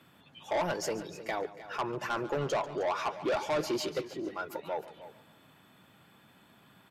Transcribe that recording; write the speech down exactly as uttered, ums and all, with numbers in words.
可行性研究、勘探工作和合約開始前的顧問服務。